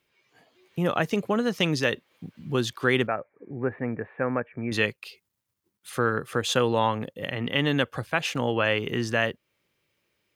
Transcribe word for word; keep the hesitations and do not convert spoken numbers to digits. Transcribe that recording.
You know, I think one of the things that was great about listening to so much music for for so long and and in a professional way is that